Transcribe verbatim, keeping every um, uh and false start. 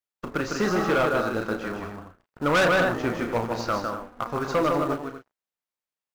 Tu precisa tirar a presidenta Dilma. Não é motivo de corrupção. A corrupção não é